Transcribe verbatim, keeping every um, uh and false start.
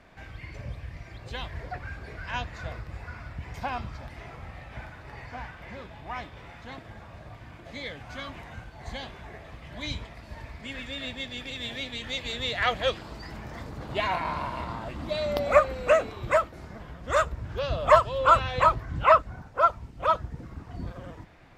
Jump. Out jump. Come jump. Back. Good. Right. Jump. Here. Jump. Jump. Weave. Weave, weave, weave, weave, weave, weave, weave, weave, weave, weave. Out hook. Yeah. Yay. Good boy.